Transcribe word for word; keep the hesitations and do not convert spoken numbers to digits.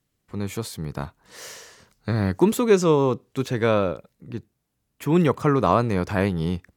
보내주셨습니다. 네, 꿈속에서 또 제가 좋은 역할로 나왔네요. 다행히.